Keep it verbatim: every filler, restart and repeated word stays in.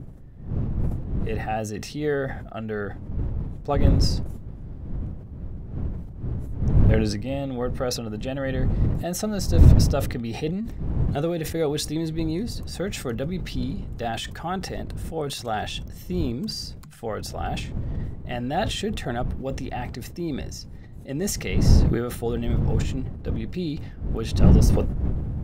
It has it here under plugins. There it is again, WordPress under the generator, and some of this stuff, stuff can be hidden. Another way to figure out which theme is being used, search for W P content forward slash themes forward slash, and that should turn up what the active theme is. In this case, we have a folder name of Ocean W P, which tells us what